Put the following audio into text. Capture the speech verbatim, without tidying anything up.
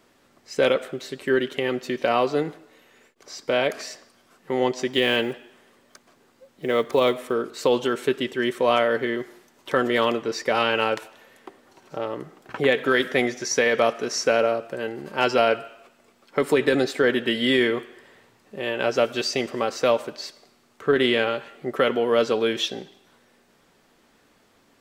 Setup from SecurityCam two thousand. Specs. And once again, you know, a plug for Soldier fifty-three Flyer, who turned me on to this guy, and I've um, he had great things to say about this setup, and as I've hopefully demonstrated to you, and as I've just seen for myself, it's pretty uh, incredible resolution.